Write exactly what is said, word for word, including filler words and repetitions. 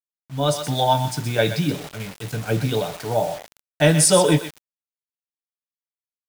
must belong to the ideal. I mean, it's an ideal after all. And so if